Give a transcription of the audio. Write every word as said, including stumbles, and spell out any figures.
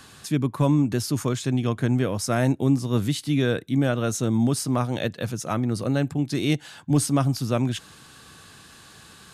wir bekommen, desto vollständiger können wir auch sein. Unsere wichtige E-Mail-Adresse musstemachen at f s a dash online punkt d e, musstemachen zusammengeschrieben.